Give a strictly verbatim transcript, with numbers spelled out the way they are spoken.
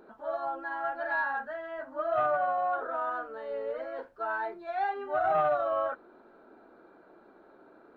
То награди вороних коней вор.